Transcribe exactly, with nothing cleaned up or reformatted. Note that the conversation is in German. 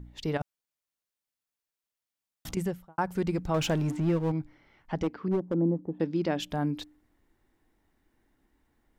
steht auf. Diese fragwürdige Pauschalisierung hat der queer-feministische Widerstand